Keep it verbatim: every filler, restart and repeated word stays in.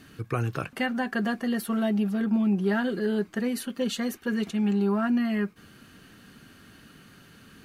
planetar. Chiar dacă datele sunt la nivel mondial, trei sute șaisprezece milioane